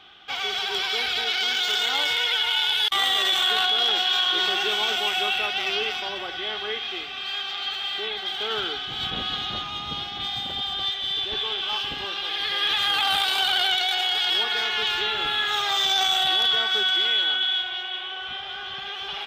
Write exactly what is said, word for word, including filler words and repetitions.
Followed by Jam Racing, Shane in third. The dead boat is off the course. One down for Jam. One down for Jam.